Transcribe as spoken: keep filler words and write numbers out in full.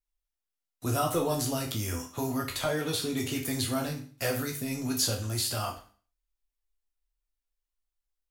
Without the ones like you, who work tirelessly to keep things running, everything would suddenly stop.